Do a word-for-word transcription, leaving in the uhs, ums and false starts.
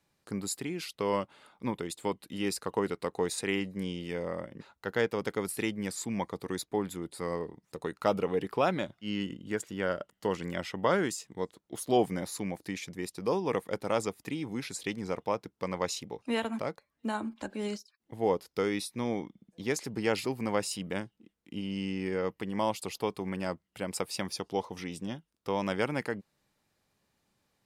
к индустрии, что, ну, то есть вот есть какой-то такой средний, какая-то вот такая вот средняя сумма, которую используют в такой кадровой рекламе, и если я тоже не ошибаюсь, вот условная сумма в тысяча двести долларов — это раза в три выше средней зарплаты по Новосибу. Верно. Так? Да, так и есть. Вот, то есть, ну, если бы я жил в Новосибе и понимал, что что-то у меня прям совсем все плохо в жизни, то, наверное, как